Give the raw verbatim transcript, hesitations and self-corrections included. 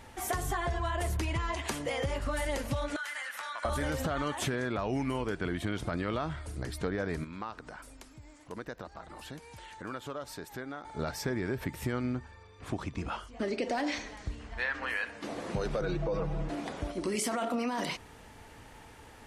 A partir de esta noche, la uno de Televisión Española, la historia de Magda. Promete atraparnos, ¿eh? En unas horas se estrena la serie de ficción Fugitiva. Madrid, ¿qué tal? Bien, muy bien. Voy para el hipódromo. ¿Y pudiste hablar con mi madre?